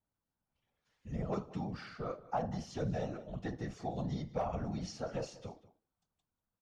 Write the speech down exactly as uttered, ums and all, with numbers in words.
Les retouches additionnelles ont été fournies par Luis Resto.